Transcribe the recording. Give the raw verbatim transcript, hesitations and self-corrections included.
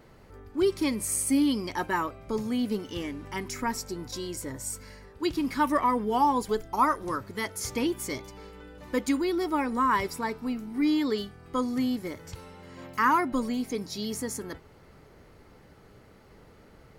We can sing about believing in and trusting Jesus. We can cover our walls with artwork that states it. But do we live our lives like we really believe it? Our belief in Jesus and the